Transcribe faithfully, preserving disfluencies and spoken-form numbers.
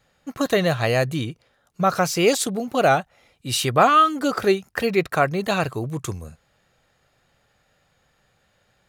आं फोथायनो हाया दि माखासे सुबुंफोरा इसेबां गोख्रै क्रेडिट कार्डनि दाहारखौ बुथुमो!